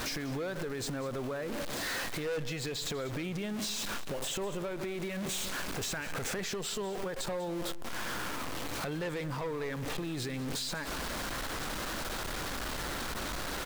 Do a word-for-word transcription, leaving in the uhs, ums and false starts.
true word, there is no other way. He urges us to obedience. What sort of obedience? The sacrificial sort, we're told. A living, holy and pleasing sacrifice.